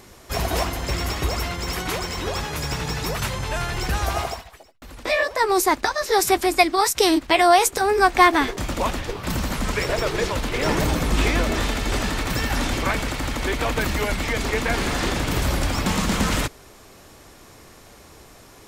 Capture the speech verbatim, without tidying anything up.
Derrotamos a todos los jefes del bosque, pero esto aún no acaba. What? They had a little kill? Kill? Right. Take out that U M G and get that.